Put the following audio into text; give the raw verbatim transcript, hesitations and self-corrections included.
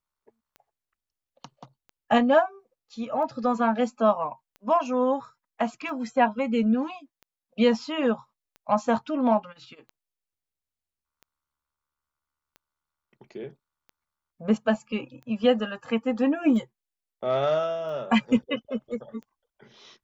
Un homme qui entre dans un restaurant. Bonjour, est-ce que vous servez des nouilles? Bien sûr, on sert tout le monde, monsieur. Ok. Mais c'est parce qu'il vient de le traiter de nouilles. Ah